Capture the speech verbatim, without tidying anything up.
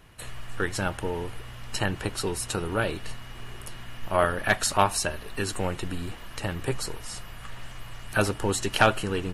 for example, ten pixels to the right, our X offset is going to be ten pixels, as opposed to calculating